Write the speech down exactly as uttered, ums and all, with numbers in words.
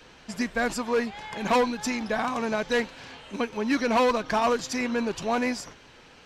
Defensively and holding the team down, and I think when, when you can hold a college team in the twenties,